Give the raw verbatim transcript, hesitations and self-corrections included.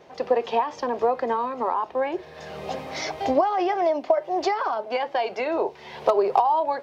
To put a cast on a broken arm or operate? Well, you have an important job. Yes, I do. But we all work